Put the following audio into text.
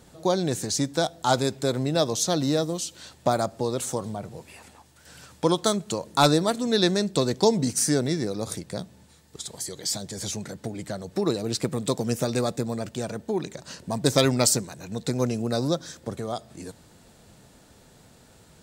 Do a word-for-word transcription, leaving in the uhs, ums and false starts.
cual necesita a determinados aliados para poder formar gobierno. Por lo tanto, además de un elemento de convicción ideológica, pues Tomacio que Sánchez es un republicano puro, ya veréis que pronto comienza el debate monarquía-república, va a empezar en unas semanas, no tengo ninguna duda, porque va...